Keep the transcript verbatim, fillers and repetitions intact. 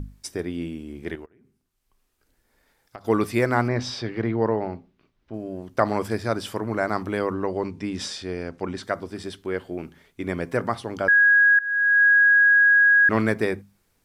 στερή γρήγορη. Ακολουθεί ένα νες γρήγορο που τα μονοθέσια της Φόρμουλα ένα πλέον λόγω της ε, πολλής κατοθήσεις που έχουν είναι με τέρμα στον κάτω. Ενώνεται